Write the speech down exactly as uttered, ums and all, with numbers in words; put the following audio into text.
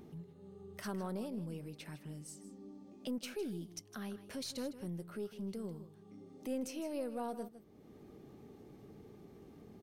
Come on in, weary travellers. Intrigued, I pushed open the creaking door, the interior rather